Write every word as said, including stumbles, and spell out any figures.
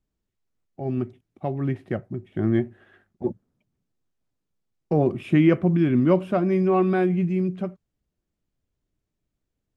olmak, power list yapmak için hani o, o şeyi yapabilirim. Yoksa hani normal gideyim tak